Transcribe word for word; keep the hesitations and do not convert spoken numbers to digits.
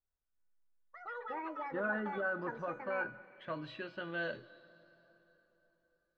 Ya eğer Yani mutfakta çalışıyorsan ve çalışıyorsan ve